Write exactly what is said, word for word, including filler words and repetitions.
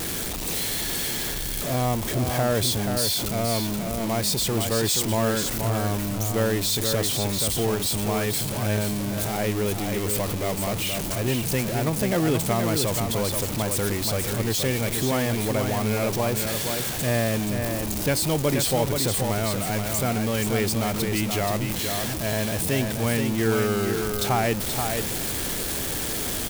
Um, comparisons. Um, my sister was very smart, um, very successful in sports and life, and I really didn't give a fuck about much. I didn't think, I don't think I really found myself until like my thirties, like understanding like who I am and what I wanted out of life, and that's nobody's fault except for my own. I've found a million ways not to be John, and I think when you're tied, tied